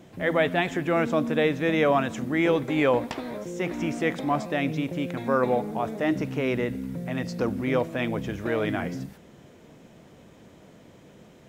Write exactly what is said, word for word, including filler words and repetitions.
Everybody, thanks for joining us on today's video on its real deal sixty-six Mustang G T convertible, authenticated, and it's the real thing, which is really nice.